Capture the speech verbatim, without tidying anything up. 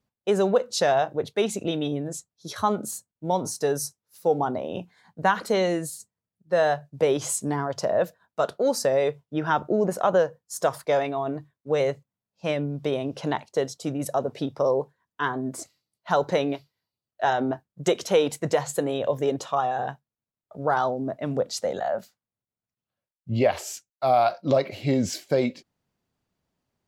is a witcher, which basically means he hunts monsters for money. That is the base narrative. But also you have all this other stuff going on with him being connected to these other people and helping um, dictate the destiny of the entire realm in which they live. Yes. Uh, like his fate